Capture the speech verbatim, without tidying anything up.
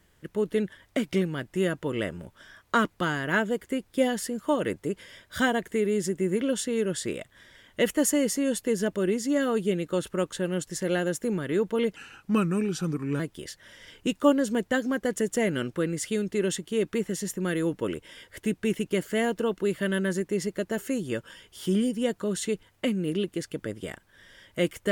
Πούτιν εγκληματία πολέμου. Απαράδεκτη και ασυγχώρητη χαρακτηρίζει τη δήλωση η Ρωσία. Έφτασε αισίως στη Ζαπορίζια ο γενικός πρόξενος της Ελλάδας στη Μαριούπολη, Μανώλης Ανδρουλάκης. Εικόνες με τάγματα Τσετσένων που ενισχύουν τη ρωσική επίθεση στη Μαριούπολη. Χτυπήθηκε θέατρο που είχαν αναζητήσει καταφύγιο χίλια διακόσιοι ενήλικες και παιδιά.